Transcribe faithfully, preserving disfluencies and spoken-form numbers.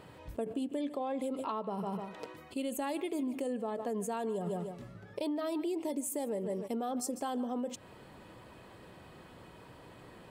but people called him Abba. He resided in Kilwa, Tanzania. In nineteen thirty-seven, Imam Sultan Muhammad